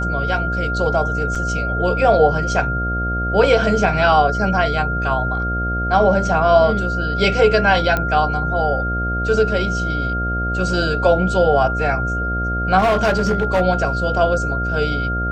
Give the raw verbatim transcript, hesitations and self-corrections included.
怎么样可以做到这件事情。我因为我很想，我也很想要像他一样高嘛，然后我很想要就是也可以跟他一样高，然后就是可以一起就是工作啊这样子。然后他就是不跟我讲说他为什么可以